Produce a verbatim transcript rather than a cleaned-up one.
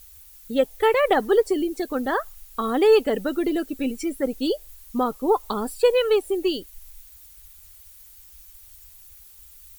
ఎక్కడా డబ్బులు చెల్లించకుండా ఆలయ గర్భగుడిలోకి పిలిచేసరికి మాకు ఆశ్చర్యం వేసింది.